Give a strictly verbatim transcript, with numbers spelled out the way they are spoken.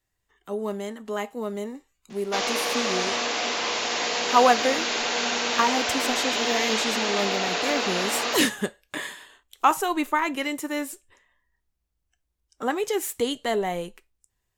a woman, a black woman. We love to see you. However, I had two sessions with her and she's no longer my therapist. Also, before I get into this, let me just state that, like,